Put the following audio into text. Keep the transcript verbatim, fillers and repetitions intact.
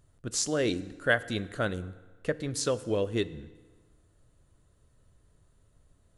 But Slade, crafty and cunning, kept himself well hidden.